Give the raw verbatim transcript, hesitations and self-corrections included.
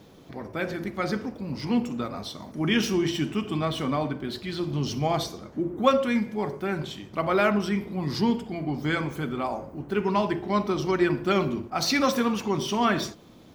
Importante, ele tem que fazer para o conjunto da nação. Por isso, o Instituto Nacional de Pesquisa nos mostra o quanto é importante trabalharmos em conjunto com o governo federal, o Tribunal de Contas orientando. Assim nós teremos condições